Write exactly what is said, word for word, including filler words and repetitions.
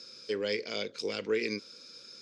right, uh, collaborate and